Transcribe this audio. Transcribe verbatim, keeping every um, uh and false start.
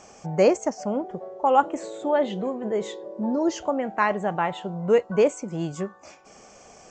desse assunto, coloque suas dúvidas nos comentários abaixo do, desse vídeo.